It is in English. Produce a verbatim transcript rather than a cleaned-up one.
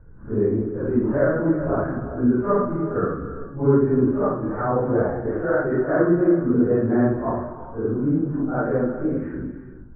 As he carefully planned and instructed servants who had been instructed how to act, extracted everything from the dead man's heart that would lead to adaptation